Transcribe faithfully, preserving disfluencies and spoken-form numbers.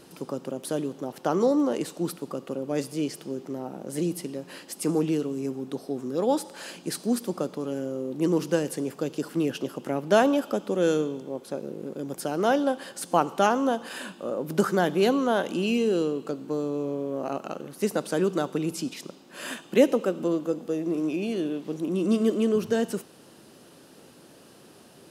которое абсолютно автономно, искусство, которое воздействует на зрителя, стимулируя его духовный рост, искусство, которое не нуждается ни в каких внешних оправданиях, которое эмоционально, спонтанно, вдохновенно и, как бы, естественно, абсолютно аполитично. При этом как бы, как бы, не, не, не нуждается в